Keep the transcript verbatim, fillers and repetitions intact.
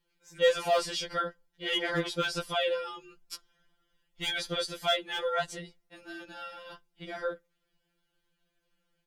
There's a loss to Shakur. Yeah, he was supposed to fight, um, he was supposed to fight Navarrete, and then, uh, he got hurt.